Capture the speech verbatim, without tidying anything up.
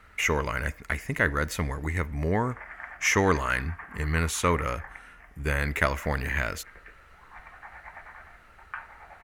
shoreline. I, th- I think I read somewhere we have more shoreline in Minnesota than California has.